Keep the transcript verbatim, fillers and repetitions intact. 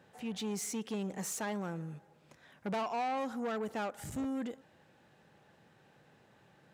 refugees seeking asylum, or about all who are without food